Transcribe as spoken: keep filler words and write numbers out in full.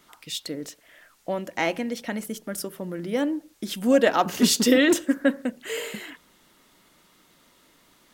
abgestillt. Und eigentlich kann ich es nicht mal so formulieren. Ich wurde abgestillt.